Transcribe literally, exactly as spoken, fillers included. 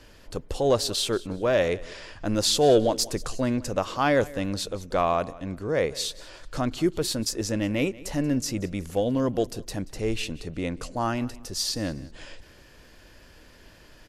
to pull us a certain way, and the soul wants to cling to the higher things of God and grace. Concupiscence is an innate tendency to be vulnerable to temptation, to be inclined to sin.